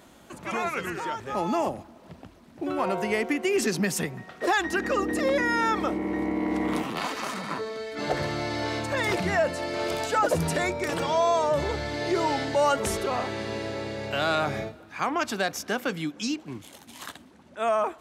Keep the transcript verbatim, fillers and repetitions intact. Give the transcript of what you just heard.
Let's get out of here! Oh no! One of the A P Ds is missing. Tentacle Tim! Take it! Just take it all, you monster! Uh, how much of that stuff have you eaten? Uh,